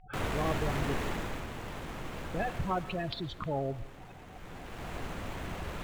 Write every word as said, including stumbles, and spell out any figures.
Rob Ryan. That podcast is called